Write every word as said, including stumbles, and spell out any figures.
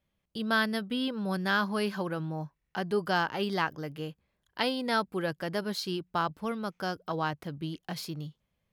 ꯏꯃꯥꯟꯅꯕꯤ ꯃꯣꯅꯥ ꯍꯣꯏ ꯍꯧꯔꯝꯃꯣ, ꯑꯗꯨꯒ ꯑꯩ ꯂꯥꯛꯂꯒꯦ, ꯑꯩꯅ ꯄꯨꯔꯛꯀꯗꯕꯁꯤ ꯄꯥꯐꯣꯔ ꯃꯀꯛ ꯑꯋꯥꯊꯕꯤ ꯑꯁꯤꯅꯤ꯫